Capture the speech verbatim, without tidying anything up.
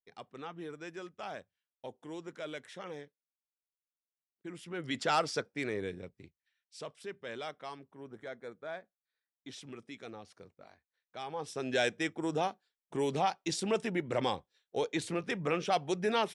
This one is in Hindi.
अपना भी हृदय जलता है और क्रोध का लक्षण है, फिर उसमें विचार शक्ति नहीं रह जाती। सबसे पहला काम क्रोध क्या करता है? स्मृति का नाश करता है। कामा संजायते क्रोधा, क्रोधा स्मृति विभ्रमा, और स्मृति भ्रंशा बुद्धिनाश